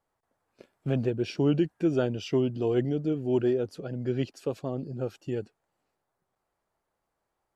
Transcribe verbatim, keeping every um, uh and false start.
Wenn der Beschuldigte seine Schuld leugnete, wurde er zu einem Gerichtsverfahren inhaftiert.